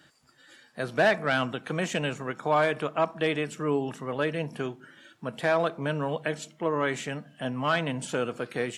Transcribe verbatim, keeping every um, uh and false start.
As background, the Commission is required to update its rules relating to metallic mineral exploration and mining certification